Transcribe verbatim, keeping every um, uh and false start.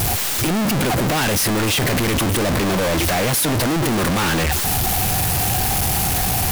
E non ti preoccupare se non riesci a capire tutto la prima volta, è assolutamente normale.